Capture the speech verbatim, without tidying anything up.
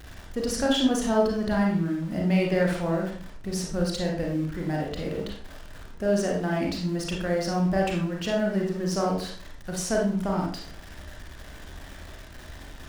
The discussion was held in the dining room and may therefore be supposed to have been premeditated. Those at night in Mister Gray's own bedroom were generally the result of sudden thought.